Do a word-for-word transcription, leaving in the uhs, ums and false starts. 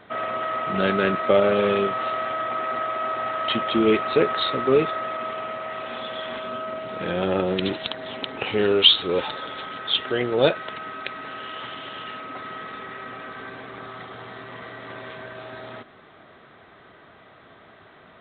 nine nine five, two two eight six, I believe. And here's the screen lit.